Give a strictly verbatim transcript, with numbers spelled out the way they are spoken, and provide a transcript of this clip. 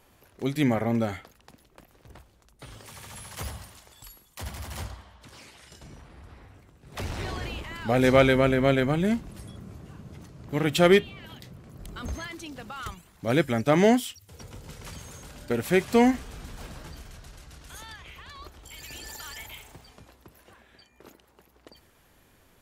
Última ronda. Vale, vale, vale, vale, vale. Corre, Chavit. Vale, plantamos. Perfecto.